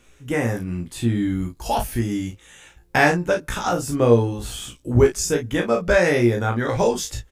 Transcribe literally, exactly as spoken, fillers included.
again to Coffee and the Cosmos with Sagima Bay, and I'm your host,